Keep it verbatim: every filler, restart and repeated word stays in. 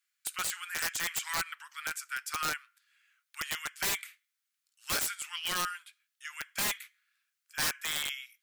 especially when they had James Harden, the Brooklyn Nets at that time. But you would think lessons were learned. You would think that the